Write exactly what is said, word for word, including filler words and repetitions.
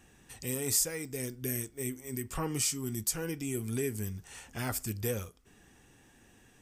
And they say that that they and they promise you an eternity of living after death.